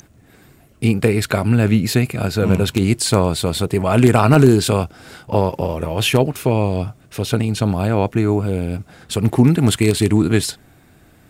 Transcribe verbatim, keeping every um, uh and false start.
en dags gammel avis, ikke? Altså, mm. hvad der skete, så, så, så det var lidt anderledes, og, og, og det var også sjovt for, for sådan en som mig at opleve. Øh, sådan kunne det måske have set ud, hvis,